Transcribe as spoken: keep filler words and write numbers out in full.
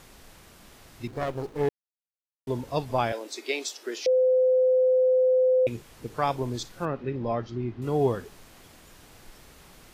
the problem of violence against Christians. The problem is currently largely ignored.